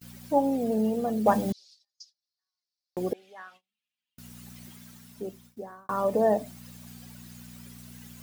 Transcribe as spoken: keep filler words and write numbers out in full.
พรุ่งนี้มันวันรู้หรือยังหยุดยาวด้วย